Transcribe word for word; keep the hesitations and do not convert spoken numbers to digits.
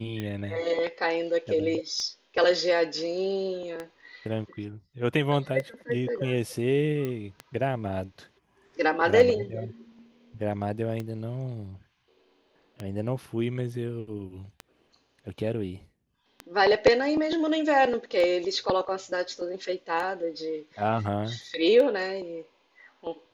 Ia, né? É, caindo É bem aqueles, aquela geadinha. tranquilo. Eu tenho vontade Foi de legal. conhecer Gramado. Gramado é Gramado, lindo. eu- Gramado eu ainda não, eu ainda não fui, mas eu, eu quero ir. Vale a pena ir mesmo no inverno, porque aí eles colocam a cidade toda enfeitada de, de Aham. frio, né? E um